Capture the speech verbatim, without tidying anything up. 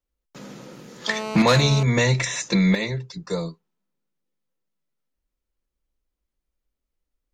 Money makes the mayor to go.